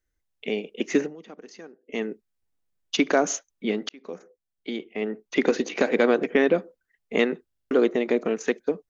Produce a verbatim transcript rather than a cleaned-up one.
eh, existe mucha presión en chicas y en chicos, y en chicos y chicas que cambian de género, en lo que tiene que ver con el sexo,